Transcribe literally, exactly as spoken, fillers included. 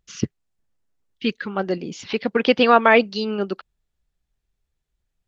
Fica uma delícia. Fica porque tem o amarguinho do